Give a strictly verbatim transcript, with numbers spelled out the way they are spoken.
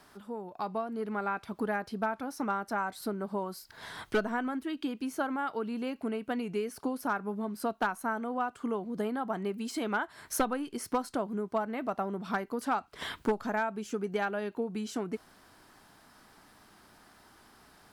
हो अब निर्मला ठकुराठीबाट समाचार सुन्नुहोस्। प्रधानमन्त्री केपी शर्मा ओलीले कुनै पनि देशको सार्वभौम सत्ता सानो वा ठूलो हुँदैन भन्ने विषयमा सबै स्पष्ट हुनुपर्ने बताउनु भएको छ। पोखरा विश्वविद्यालयको बीसौं